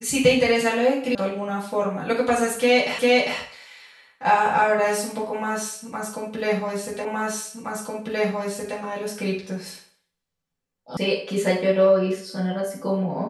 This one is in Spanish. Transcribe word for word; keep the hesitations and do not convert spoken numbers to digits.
Si te interesa lo de cripto de alguna forma, lo que pasa es que, que uh, ahora es un poco más, más complejo este tema, más, más complejo este tema de los criptos. Sí, quizás yo lo hice sonar así como